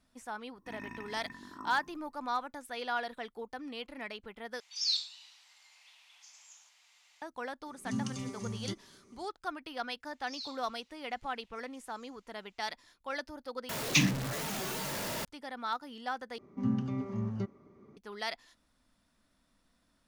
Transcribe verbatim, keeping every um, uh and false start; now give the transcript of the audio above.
பழனிசாமி உத்தரவிட்டுள்ளார். அதிமுக மாவட்ட செயலாளர்கள் கூட்டம் நேற்று நடைபெற்றது. கொளத்தூர் சட்டமன்ற தொகுதியில் பூத் கமிட்டி அமைக்க தனிக்குழு அமைத்து எடப்பாடி பழனிசாமி உத்தரவிட்டார். கொளத்தூர் தொகுதியில் திருப்திகரமாக இல்லாததை தெரிவித்துள்ளார்.